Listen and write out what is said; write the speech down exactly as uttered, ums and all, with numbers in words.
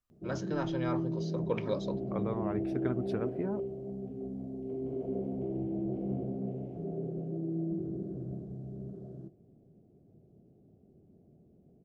مثلا كده عشان يعرفوا يكسروا كل حاجه قصادهم. الله ينور عليك. الشركه اللي أنا كنت شغال فيها